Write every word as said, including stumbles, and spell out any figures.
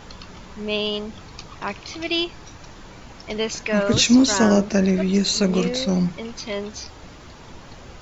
main activity, and this goes а почему салат оливье с огурцом? Intent